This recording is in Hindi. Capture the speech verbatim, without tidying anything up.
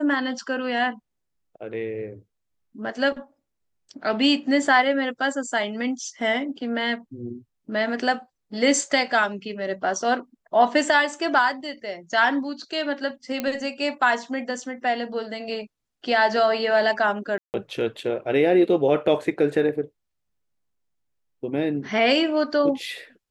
मैनेज करूँ यार। अरे मतलब अभी इतने सारे मेरे पास असाइनमेंट्स हैं कि मैं हम्म, मैं मतलब लिस्ट है काम की मेरे पास, और ऑफिस आवर्स के बाद देते हैं जानबूझ के, मतलब छह बजे के पांच मिनट दस मिनट पहले बोल देंगे कि आ जाओ ये वाला काम कर दो। अच्छा अच्छा, अरे यार ये तो बहुत टॉक्सिक कल्चर है फिर। तुम्हें है ही वो तो। कुछ